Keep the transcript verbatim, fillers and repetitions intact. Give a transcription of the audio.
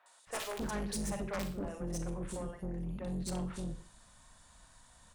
several times with the head drop there with it double falling and you dozed off.